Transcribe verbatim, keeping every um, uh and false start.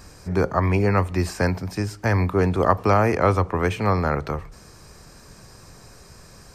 The a million of these sentences I am going to apply as a professional narrator.